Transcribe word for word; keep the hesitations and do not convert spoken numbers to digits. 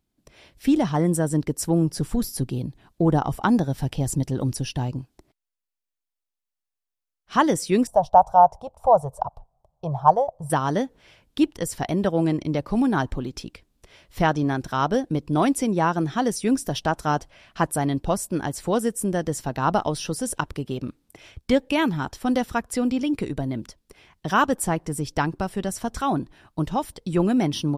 Viele Hallenser sind gezwungen, zu Fuß zu gehen oder auf andere Verkehrsmittel umzusteigen. Halles jüngster Stadtrat gibt Vorsitz ab. In Halle, Saale, gibt es Veränderungen in der Kommunalpolitik. Ferdinand Rabe, mit neunzehn Jahren Halles jüngster Stadtrat, hat seinen Posten als Vorsitzender des Vergabeausschusses abgegeben. Dirk Gernhardt von der Fraktion Die Linke übernimmt. Rabe zeigte sich dankbar für das Vertrauen und hofft, junge Menschen